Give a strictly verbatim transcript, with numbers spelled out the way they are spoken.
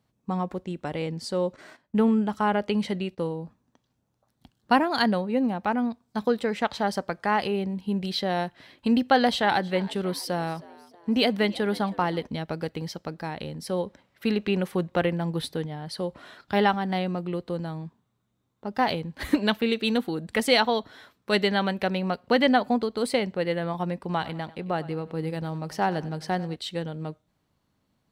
mga puti pa rin. So, nung nakarating siya dito, parang ano, yun nga, parang na-culture shock siya sa pagkain, hindi siya, hindi pala siya adventurous sa, hindi adventurous ang palate niya pagdating sa pagkain. So, Filipino food pa rin ang gusto niya. So, kailangan na yung magluto ng pagkain, ng Filipino food. Kasi ako, pwede naman kaming, mag, pwede na, kung tutusin, pwede naman kaming kumain ng iba, di ba? Pwede ka naman mag-salad, mag-sandwich, gano'n, mag